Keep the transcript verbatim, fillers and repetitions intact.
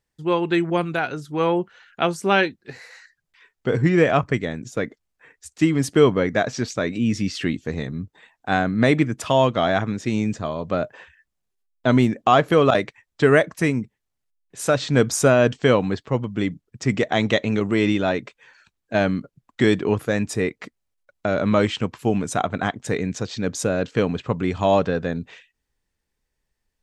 as well. They won that as well. I was like, but who they're up against? Like Steven Spielberg, that's just like easy street for him. Um, maybe the Tar guy. I haven't seen Tar, but I mean, I feel like directing such an absurd film is probably to get and getting a really like um good, authentic, uh, emotional performance out of an actor in such an absurd film is probably harder than